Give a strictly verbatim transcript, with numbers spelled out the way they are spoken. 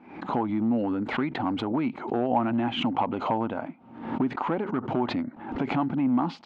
call you more than three times a week or on a national public holiday. With credit reporting, the company must